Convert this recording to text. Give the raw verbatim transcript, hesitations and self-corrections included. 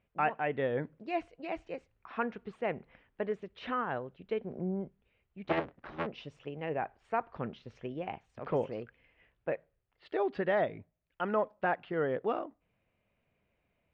I, I do. Yes, yes, yes, one hundred percent. But as a child, you didn't, you don't consciously know that. Subconsciously, yes, obviously. Of course. But still today, I'm not that curious. Well,